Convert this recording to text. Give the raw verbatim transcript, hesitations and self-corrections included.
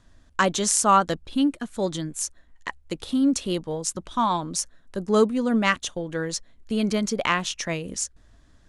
I just saw the pink effulgence, the cane tables, the palms, the globular match holders, the indented ashtrays.